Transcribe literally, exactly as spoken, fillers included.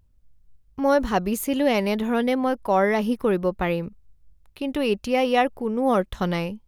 মই ভাবিছিলো এনেধৰণে মই কৰ ৰাহি কৰিব পাৰিম। কিন্তু এতিয়া ইয়াৰ কোনো অৰ্থ নাই।